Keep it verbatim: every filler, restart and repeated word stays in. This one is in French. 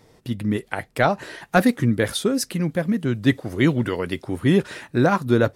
Pygmée Aka, avec une berceuse qui nous permet de découvrir ou de redécouvrir l'art de la